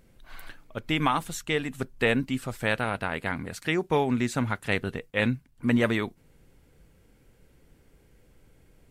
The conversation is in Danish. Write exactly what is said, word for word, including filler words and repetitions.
Og det er meget forskelligt, hvordan de forfattere, der er i gang med at skrive bogen, ligesom har grebet det an. Men jeg vil jo